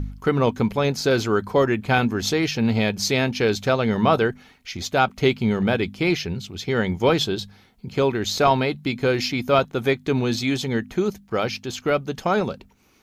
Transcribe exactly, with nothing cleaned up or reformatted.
Criminal complaint says a recorded conversation had Sanchez telling her mother she stopped taking her medications, was hearing voices, and killed her cellmate because she thought the victim was using her toothbrush to scrub the toilet.